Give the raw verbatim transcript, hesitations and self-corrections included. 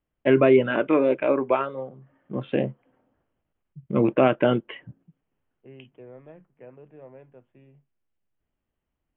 El vallenato de acá urbano, no sé, me gusta bastante. ¿Y qué me andas escuchando últimamente así?